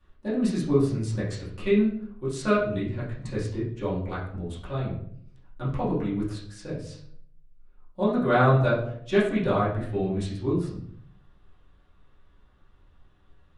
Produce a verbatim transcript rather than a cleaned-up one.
then Missus Wilson's next of kin would certainly have contested John Blackmore's claim, and probably with success, on the ground that Geoffrey died before Missus Wilson.